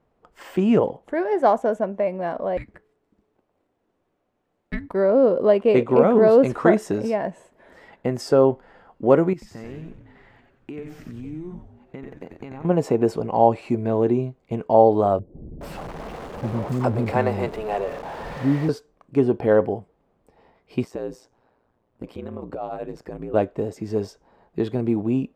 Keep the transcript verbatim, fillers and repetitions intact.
feel. Fruit is also something that like grow like it, it grows, it grows increases. For, yes. And so what are we saying? If you and, and I'm going to say this in all humility, in all love. I've been kind of hinting at it. Jesus gives a parable. He says, the kingdom of God is going to be like this. He says, there's going to be wheat